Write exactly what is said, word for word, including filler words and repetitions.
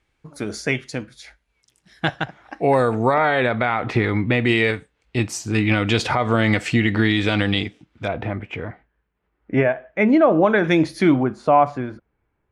to a safe temperature. Or right about to. Maybe if it's, the, you know, just hovering a few degrees underneath that temperature. Yeah. And, you know, one of the things, too, with sauces,